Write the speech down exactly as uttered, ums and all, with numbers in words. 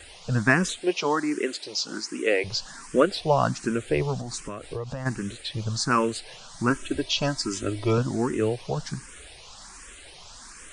In the vast majority of instances, the eggs, once lodged in a favorable spot, are abandoned to themselves, left to the chances of good or ill fortune.